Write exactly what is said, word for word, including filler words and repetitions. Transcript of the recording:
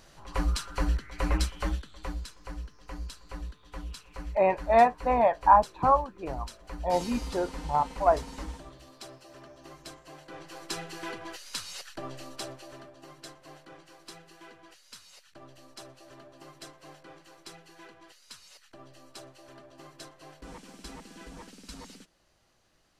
And at that, I told him, and he took my place.